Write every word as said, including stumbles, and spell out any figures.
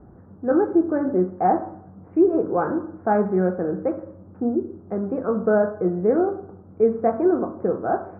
Number sequence is S three eight one five zero seven six P and date of birth is zero is second of October